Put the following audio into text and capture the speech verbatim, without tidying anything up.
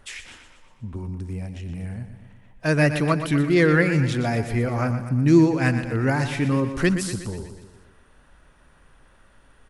boomed the engineer. Uh, that you want to rearrange life here on new and rational principle.